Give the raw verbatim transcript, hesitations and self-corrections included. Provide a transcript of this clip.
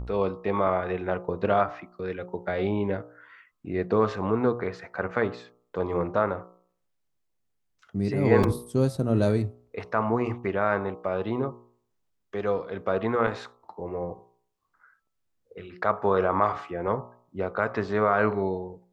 todo el tema del narcotráfico, de la cocaína y de todo ese mundo que es Scarface, Tony Montana. Mirá si bien vos, yo esa no la vi. Está muy inspirada en El Padrino, pero El Padrino es como el capo de la mafia, ¿no? Y acá te lleva algo